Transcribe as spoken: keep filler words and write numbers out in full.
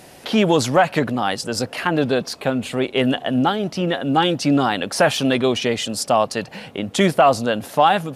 Turkey was recognized as a candidate country in nineteen ninety-nine. Accession negotiations started in two thousand five,